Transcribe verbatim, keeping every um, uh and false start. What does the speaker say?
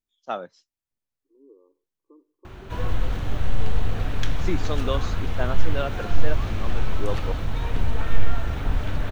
¿sabes? Sí, son dos y están haciendo la tercera, si no me equivoco.